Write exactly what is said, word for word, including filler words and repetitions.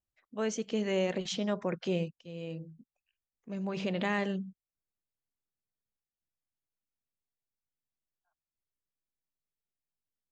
Vos decís que es de relleno, ¿por qué? Que es muy general.